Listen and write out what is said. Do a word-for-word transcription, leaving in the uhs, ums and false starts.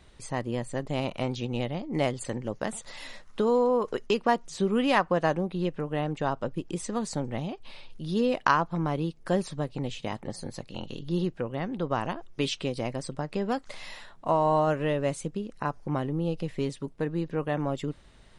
रियासत हैं, इंजीनियर हैं नेल्सन लोपेस। तो एक बात ज़रूरी आपको बता दूं कि ये प्रोग्राम जो आप अभी इस वक्त सुन रहे हैं ये आप हमारी कल सुबह की नशरियात में सुन सकेंगे। यही प्रोग्राम दोबारा पेश किया जाएगा सुबह के वक्त। और वैसे भी आपको मालूम ही है कि फेसबुक पर भी प्रोग्राम मौजूद